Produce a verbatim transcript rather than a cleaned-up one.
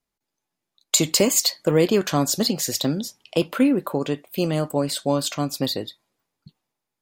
To test the radio transmitting systems, a pre-recorded female voice was transmitted.